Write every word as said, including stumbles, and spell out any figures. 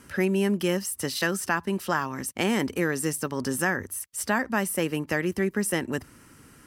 premium gifts to show-stopping flowers, and irresistible desserts. Start by saving thirty-three percent with